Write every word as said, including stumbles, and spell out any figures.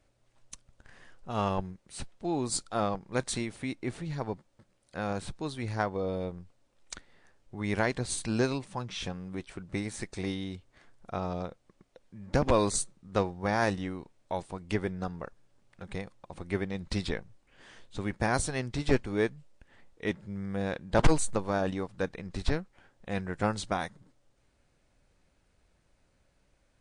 Um, suppose um, let's say if we if we have a uh, suppose we have a we write a s- little function which would basically uh, doubles the value of a given number, okay, of a given integer. So we pass an integer to it, it m- uh, doubles the value of that integer and returns back